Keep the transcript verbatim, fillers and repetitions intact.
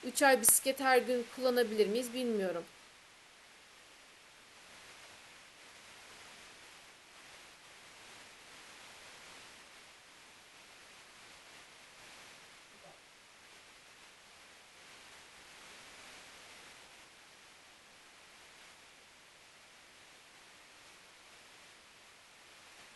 üç ay bisiklet her gün kullanabilir miyiz bilmiyorum.